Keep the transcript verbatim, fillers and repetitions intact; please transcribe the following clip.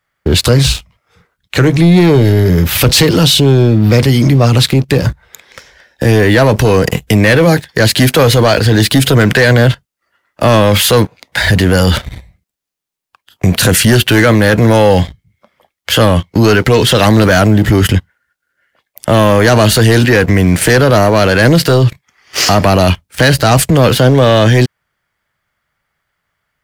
stress. Kan du ikke lige øh, fortælle os, øh, hvad det egentlig var, der skete der? Øh, jeg var på en nattevagt. Jeg skifter også arbejde, så det skifter mellem dag og nat. Og så har det været en tre-fire stykker om natten, hvor så ud af det blå, så ramlede verden lige pludselig. Og jeg var så heldig, at min fætter, der arbejder et andet sted, arbejder fast aftenhold, så han var heldig.